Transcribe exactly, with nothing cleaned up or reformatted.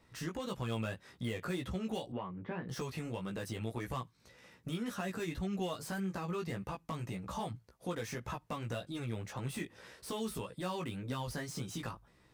直播的朋友们也可以通过网站收听我们的节目回放。您还可以通过 三 w 点 팟빵 点 com 或者是 팟빵的应用程序搜索一零一三信息港。